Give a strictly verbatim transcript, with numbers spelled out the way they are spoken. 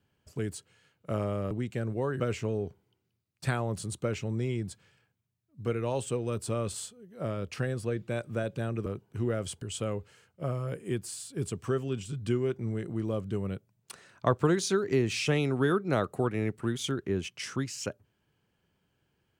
athletes, uh, weekend warrior, special talents and special needs, but it also lets us uh, translate that that down to the who have so uh, it's it's a privilege to do it, and we, we love doing it. Our producer is Shane Reardon. Our coordinating producer is Teresa